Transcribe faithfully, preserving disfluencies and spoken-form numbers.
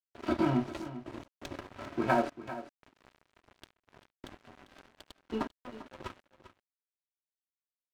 we have we have